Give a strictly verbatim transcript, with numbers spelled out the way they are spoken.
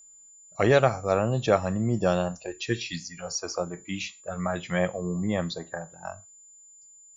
آیا رهبران جهانی می‌دانند که چه چیزی را سه سال پیش در مجمع عمومی امضا کرده‌اند؟